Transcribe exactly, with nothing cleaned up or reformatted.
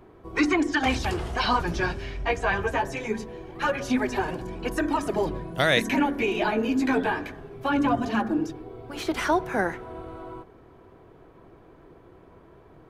This installation, the Harbinger, exile was absolute. How did she return? It's impossible. All right. This cannot be. I need to go back. Find out what happened. We should help her.